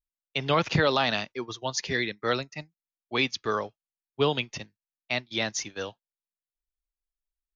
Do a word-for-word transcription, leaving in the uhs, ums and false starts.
In North Carolina, it was once carried in Burlington, Wadesboro, Wilmington, and Yanceyville.